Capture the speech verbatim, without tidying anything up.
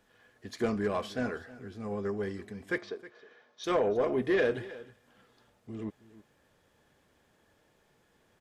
it's going to be off center. There's no other way you can fix it. So what we did was we